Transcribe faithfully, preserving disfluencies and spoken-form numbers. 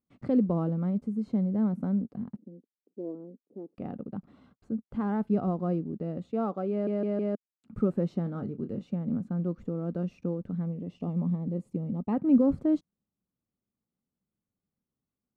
خیلی باحاله. من یه چیزی شنیدم مثلا واقعا شوک کرده بودم. مثلا طرف یه آقایی بودش، یا آقای پروفشنالی بودش، یعنی مثلا دکترا داشت و تو همین رشته‌های مهندسی و اینا. بعد میگفتش